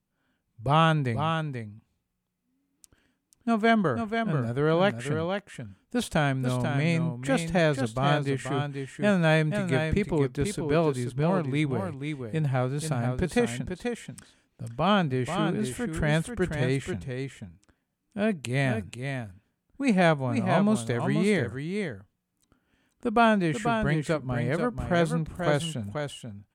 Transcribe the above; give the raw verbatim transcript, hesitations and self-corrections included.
Bonding. Bonding. November. November. Another election. Another election. This time, though, Maine, no, Maine just has just a bond, has issue, a bond issue and an item and to give people to give with disabilities, disabilities more, leeway more leeway in how to in sign how petitions. To sign petitions. The bond issue bond is, issue for, transportation. is for transportation. Again. Again. We have one we have almost, one every, almost year. every year. The bond issue the bond brings issue up my ever-present ever question. question.